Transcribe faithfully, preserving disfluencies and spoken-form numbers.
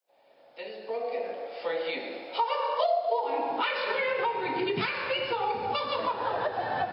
that is broken for you.